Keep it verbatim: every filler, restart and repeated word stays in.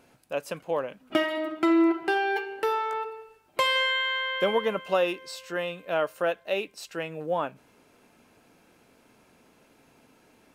That's important. Then we're going to play string uh, fret eight, string one.